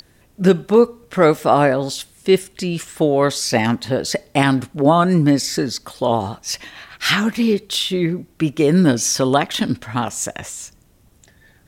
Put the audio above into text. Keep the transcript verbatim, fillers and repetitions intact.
The book profiles fifty-four Santas and one Missus Claus. How did you begin the selection process?